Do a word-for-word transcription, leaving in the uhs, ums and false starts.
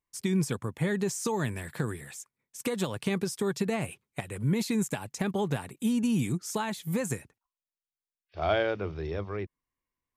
students are prepared to soar in their careers. Schedule a campus tour today at admissions.temple.edu slash visit. Tired of the every...